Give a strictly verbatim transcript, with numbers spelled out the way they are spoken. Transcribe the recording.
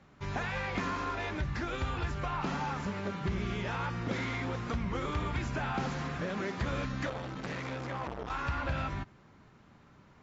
Hang out in the coolest bars in the V I P with the movie stars. Every good gold digger's gonna wind up